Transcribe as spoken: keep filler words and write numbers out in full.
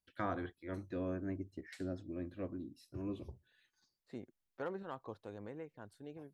cercare perché Canto non è che ti esce da solo dentro la playlist, non lo so. Sì, però mi sono accorto che a me le canzoni che mi